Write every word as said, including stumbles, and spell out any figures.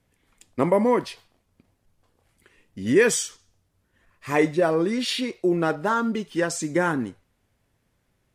Namba moja, Yesu, haijalishi una dhambi kiasi gani,